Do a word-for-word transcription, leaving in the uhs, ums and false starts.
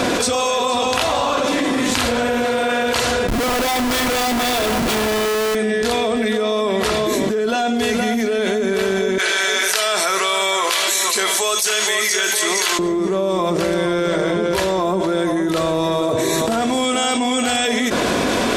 دارم میرم این دنیا دلم میگیره زهرا که فاطمیه تو راه با ویلا همون همونه